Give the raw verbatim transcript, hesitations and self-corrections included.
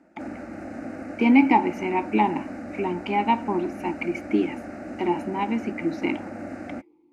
Tiene cabecera plana, flanqueada por sacristías, trasnaves y crucero.